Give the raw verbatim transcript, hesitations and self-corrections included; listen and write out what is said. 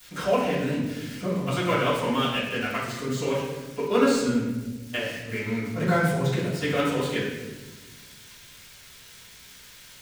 Korthalvningen. Og så går det op for mig, at den er faktisk kun sort på undersiden af vingen. Og det gør en forskel. Det gør en forskel.